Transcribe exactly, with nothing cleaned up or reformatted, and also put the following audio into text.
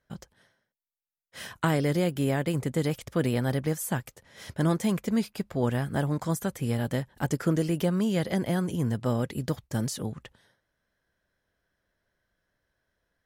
Aile reagerade inte direkt på det när det blev sagt, men hon tänkte mycket på det när hon konstaterade att det kunde ligga mer än en innebörd i dotterns ord.